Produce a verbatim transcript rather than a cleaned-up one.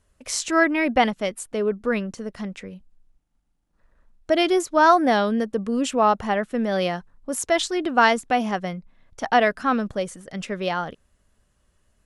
extraordinary benefits they would bring to the country. But it is well known that the bourgeois paterfamilias was specially devised by heaven to utter commonplaces and triviality.